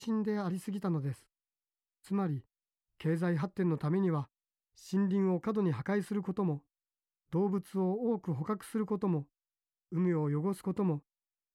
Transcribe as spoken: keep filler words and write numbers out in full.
沈でありすぎたのです。つまり、経済発展のためには、森林を過度に破壊することも、動物を多く捕獲することも、海を汚すことも、